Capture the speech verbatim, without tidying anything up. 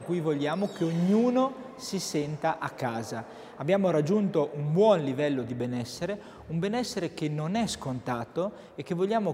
in cui vogliamo che ognuno si senta a casa. Abbiamo raggiunto un buon livello di benessere, un benessere che non è scontato e che vogliamo